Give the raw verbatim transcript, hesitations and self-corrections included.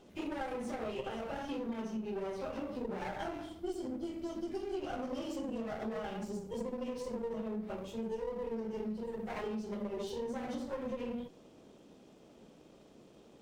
People are sorry, I back in my T V words, what I'm talking about. Um, listen, the, the, the good thing, and the amazing thing about Alliance is, is the mix of all the home culture, they're all bringing with them different values and emotions. I'm just wondering,